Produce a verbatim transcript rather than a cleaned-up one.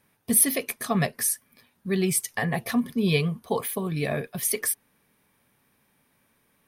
Pacific Comics released an accompanying portfolio of six